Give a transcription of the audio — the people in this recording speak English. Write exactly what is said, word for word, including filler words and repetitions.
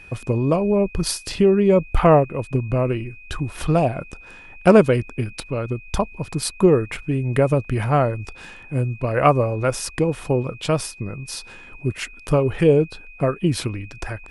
of the lower posterior part of the body too flat, elevate it by the top of the skirt being gathered behind, and by other less skillful adjustments, which, though hid, are easily detected.